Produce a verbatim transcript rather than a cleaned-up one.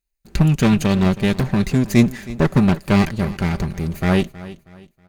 通脹在內嘅多項挑戰，包括物價、油價同電費。